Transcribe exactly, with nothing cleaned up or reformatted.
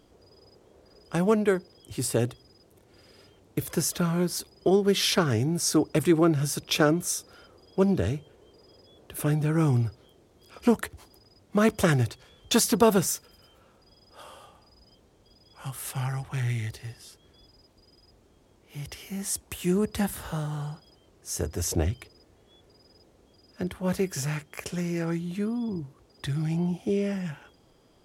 "I wonder," he said, "if the stars always shine so everyone has a chance, one day, to find their own. Look, my planet, just above us. How far away it is." "It is beautiful," said the snake. "And what exactly are you doing here?"